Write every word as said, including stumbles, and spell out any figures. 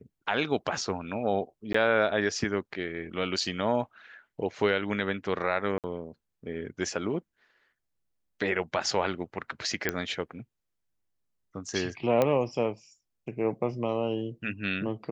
algo pasó, ¿no? O ya haya sido que lo alucinó o fue algún evento raro de, de salud, pero pasó algo porque pues sí quedó en shock, ¿no? Sí, Entonces, claro, o sea, se quedó pasmada ahí. ujú, No